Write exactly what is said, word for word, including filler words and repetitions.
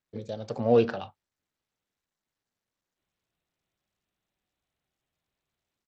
みたいなとこも多いから。